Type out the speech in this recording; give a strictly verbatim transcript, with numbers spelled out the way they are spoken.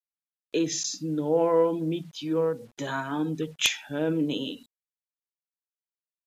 A snow meteor down the chimney.